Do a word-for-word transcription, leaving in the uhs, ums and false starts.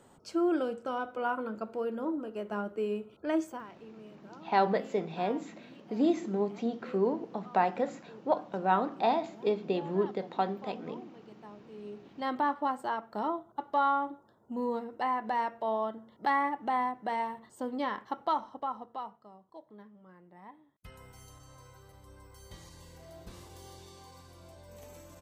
Helmets in hands, these motley crew of bikers walk around as if they ruled the Polytechnic.